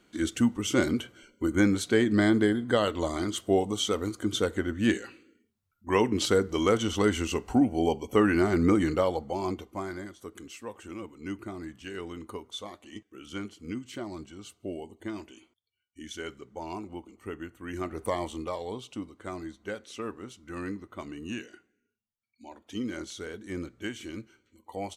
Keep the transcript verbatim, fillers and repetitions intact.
is two percent within the state-mandated guidelines for the seventh consecutive year. Groden said the legislature's approval of the thirty-nine million dollars bond to finance the construction of a new county jail in Coxsackie presents new challenges for the county. He said the bond will contribute three hundred thousand dollars to the county's debt service during the coming year. Martinez said, in addition, the cost